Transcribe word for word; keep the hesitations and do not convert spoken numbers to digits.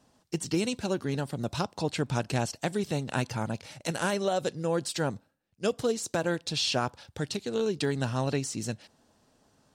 It's Danny Pellegrino from the pop culture podcast Everything Iconic, and I love Nordstrom. No place better to shop, particularly during the holiday season.